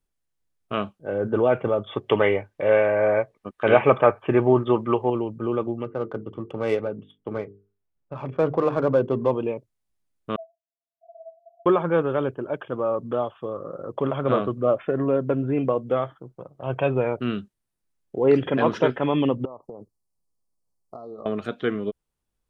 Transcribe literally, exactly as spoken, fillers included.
اه. آه، دلوقتي بقى ب ستمية. آه، اوكي. الرحله بتاعت ثري بولز والبلو هول والبلو لاجون مثلا كانت ب تلتمية، بقت ب ستمية. حرفيا كل حاجه بقت الدبل يعني. اه. كل حاجه غلت، الاكل بقى الضعف، آه، كل حاجه بقت اه. الضعف، البنزين بقى الضعف، هكذا يعني. امم. ويمكن هي اكتر مشكله. كمان من الضعف يعني. ايوه، انا خدت بالي من الموضوع.